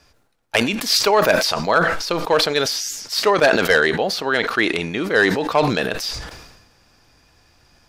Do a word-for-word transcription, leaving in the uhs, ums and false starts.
I need to store that somewhere, so of course I'm going to store that in a variable. So we're going to create a new variable called minutes.